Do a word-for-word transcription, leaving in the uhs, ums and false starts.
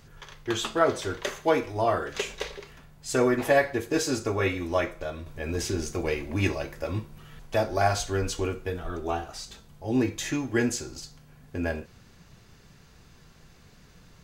your sprouts are quite large. So in fact, if this is the way you like them, and this is the way we like them, that last rinse would have been our last. Only two rinses, and then